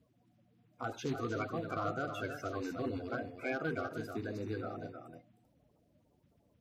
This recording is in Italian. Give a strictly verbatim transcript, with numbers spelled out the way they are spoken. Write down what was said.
Al centro della contrada c'è il salone d'onore che è arredato in stile medievale.